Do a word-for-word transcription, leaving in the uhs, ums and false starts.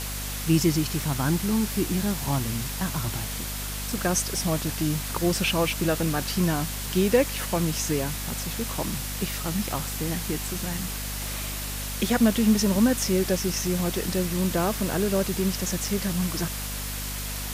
wie sie sich die Verwandlung für ihre Rollen erarbeiten. Zu Gast ist heute die große Schauspielerin Martina Gedeck. Ich freue mich sehr. Herzlich willkommen. Ich freue mich auch sehr, hier zu sein. Ich habe natürlich ein bisschen rumerzählt, dass ich Sie heute interviewen darf. Und alle Leute, denen ich das erzählt habe, haben gesagt,